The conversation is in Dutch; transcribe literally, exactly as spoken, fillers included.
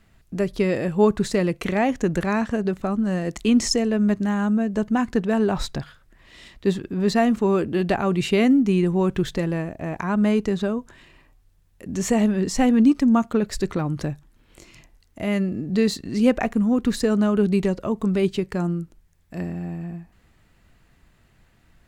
dat je hoortoestellen krijgt, het dragen ervan, het instellen met name, dat maakt het wel lastig. Dus we zijn voor de, de audiciën die de hoortoestellen uh, aanmeten en zo, dan zijn we, zijn we niet de makkelijkste klanten. En dus je hebt eigenlijk een hoortoestel nodig die dat ook een beetje kan, uh,